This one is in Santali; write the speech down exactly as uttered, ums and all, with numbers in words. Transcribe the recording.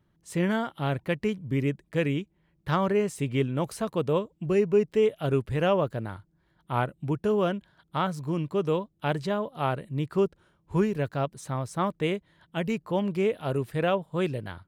ᱥᱮᱬᱟ ᱟᱨ ᱠᱟᱹᱴᱤᱡ ᱵᱤᱨᱤᱫ ᱠᱟᱹᱨᱤ ᱴᱷᱟᱶᱨᱮ ᱥᱤᱜᱤᱞ ᱱᱚᱠᱥᱟ ᱠᱚᱫᱚ ᱵᱟᱹᱭ ᱵᱟᱹᱭᱛᱮ ᱟᱹᱨᱩ ᱯᱷᱮᱨᱟᱣ ᱟᱠᱟᱱᱟ ᱟᱨ ᱵᱩᱴᱟᱹᱣᱟᱱ ᱟᱸᱥᱜᱩᱱ ᱠᱚᱫᱚ ᱟᱨᱡᱟᱣ ᱟᱨ ᱱᱤᱠᱷᱩᱛ ᱦᱩᱭ ᱨᱟᱠᱟᱵ ᱥᱟᱣ ᱥᱟᱣᱛᱮ ᱟᱹᱰᱤ ᱠᱚᱢ ᱜᱮ ᱟᱹᱨᱩ ᱯᱷᱮᱨᱟᱣ ᱦᱳᱭ ᱞᱮᱱᱟ ᱾